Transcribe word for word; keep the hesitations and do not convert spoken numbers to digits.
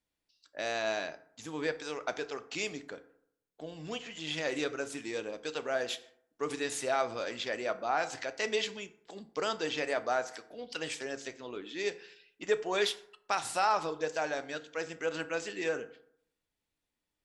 é, desenvolver a, petro, a petroquímica com muito de engenharia brasileira. A Petrobras providenciava a engenharia básica, até mesmo comprando a engenharia básica com transferência de tecnologia, e depois passava o detalhamento para as empresas brasileiras.